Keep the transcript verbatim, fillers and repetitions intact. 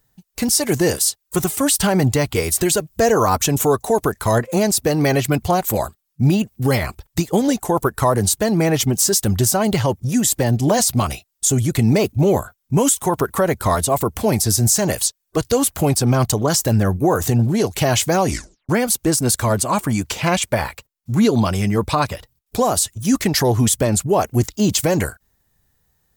Consider this. For the first time in decades, there's a better option for a corporate card and spend management platform. Meet Ramp, the only corporate card and spend management system designed to help you spend less money so you can make more. Most corporate credit cards offer points as incentives, but those points amount to less than their worth in real cash value. Ramp's business cards offer you cash back, real money in your pocket. Plus, you control who spends what with each vendor.